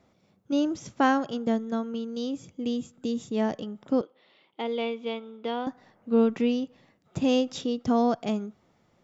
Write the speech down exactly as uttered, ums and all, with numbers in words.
names found in the nominees' list this year include Alexander Guthrie Tay Chee Toh and